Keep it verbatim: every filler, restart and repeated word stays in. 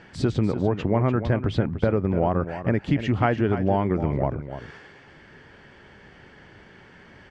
system that works one hundred ten percent better than water, and it keeps you hydrated longer than water.